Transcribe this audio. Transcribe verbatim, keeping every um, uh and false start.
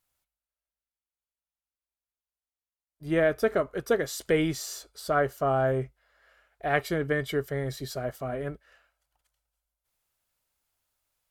Yeah, it's like a it's like a space sci-fi action adventure fantasy sci-fi, and